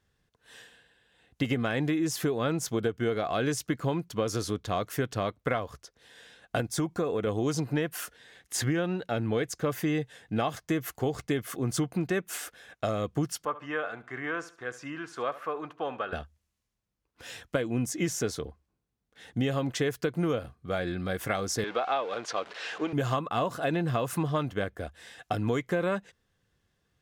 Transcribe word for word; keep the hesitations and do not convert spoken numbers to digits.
Die Gemeinde ist für uns, wo der Bürger alles bekommt, was er so Tag für Tag braucht. An Zucker oder Hosenknepf, Zwirn, an Malzkaffee, Nachttepf, Kochtepf und Suppentepf, äh, Putzpapier, an Grüß, Persil, Sorfer und Bomberla. Bei uns ist es so. Wir haben Geschäfte nur, weil meine Frau selber auch eins hat. Und wir haben auch einen Haufen Handwerker, an Molkerer,